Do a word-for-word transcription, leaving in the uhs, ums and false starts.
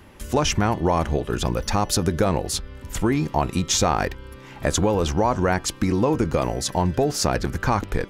flush mount rod holders on the tops of the gunnels, three on each side, as well as rod racks below the gunnels on both sides of the cockpit.